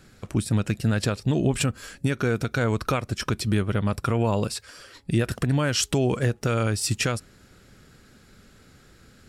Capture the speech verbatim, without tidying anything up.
Допустим, это кинотеатр. Ну, в общем, некая такая вот карточка тебе прям открывалась. Я так понимаю, что это сейчас...